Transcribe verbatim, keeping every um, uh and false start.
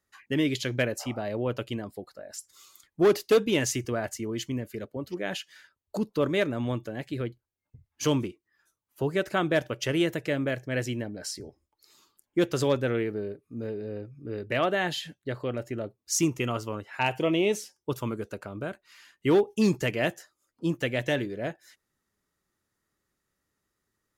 de mégiscsak Berec hibája volt, aki nem fogta ezt. Volt több ilyen szituáció is, mindenféle pontrugás. Kuttor miért nem mondta neki, hogy Zsombi, fogjad Kambert, vagy cseréljetek embert, mert ez így nem lesz jó. Jött az oldalról jövő beadás, gyakorlatilag szintén az van, hogy hátra néz, ott van mögötte Kamber, jó, integet, integet előre,